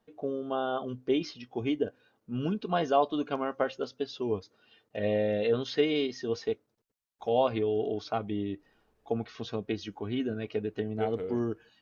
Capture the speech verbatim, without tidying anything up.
com uma, um pace de corrida muito mais alto do que a maior parte das pessoas. É, eu não sei se você corre ou, ou sabe como que funciona o pace de corrida, né? Que é determinado uhum. por